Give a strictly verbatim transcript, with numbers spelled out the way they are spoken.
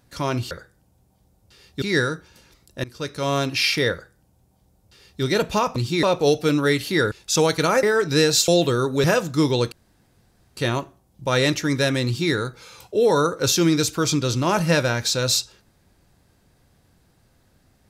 icon here. You'll here and click on share. You'll get a pop in here, pop open right here. So I could either share this folder with have Google account by entering them in here, or assuming this person does not have access